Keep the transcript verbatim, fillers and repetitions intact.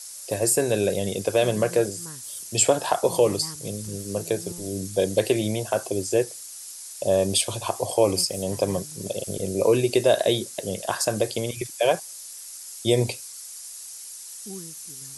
تحس إن ال يعني أنت فاهم Ujú, المركز más مش واخد حقّه en el خالص، يعني ámbito. المركز Ujú. الب الباك اليمين حتى بالذات آآ مش واخد حقّه خالص، يعني أنت م م Exactamente. يعني ال قُل لي كده أي يعني أحسن باك يمين ييجي في دماغك؟ يمكن. Última